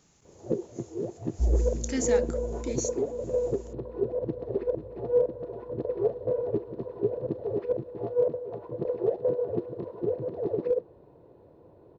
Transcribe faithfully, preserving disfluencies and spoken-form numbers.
Казак песня.